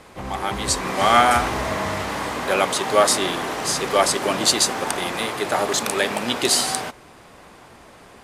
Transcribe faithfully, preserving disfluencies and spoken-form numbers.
Memahami semua dalam situasi situasi kondisi seperti ini kita harus mulai mengikis